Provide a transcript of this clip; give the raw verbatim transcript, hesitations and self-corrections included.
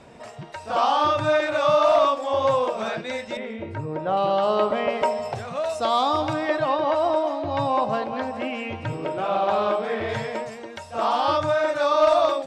सावरो मोहन जी झुलावे, सावरो मोहन जी झुलावे, सावरो